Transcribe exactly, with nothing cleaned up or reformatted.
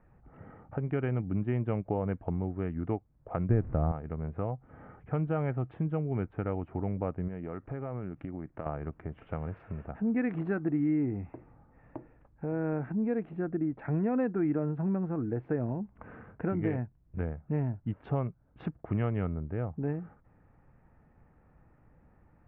한겨레는 문재인 정권의 법무부에 유독 관대했다 이러면서 현장에서 친정부 매체라고 조롱받으며 열패감을 느끼고 있다 이렇게 주장을 했습니다. 한겨레 기자들이 어, 한겨레 기자들이 작년에도 이런 성명서를 냈어요. 그런데 네, 네. 이천십구 년이었는데요. 네.